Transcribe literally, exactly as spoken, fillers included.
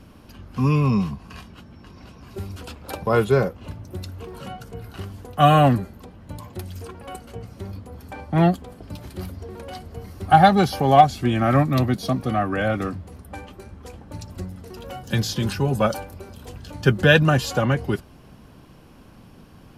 Mmm. Why is that? Um. Well, I have this philosophy, and I don't know if it's something I read or instinctual, but to bed my stomach with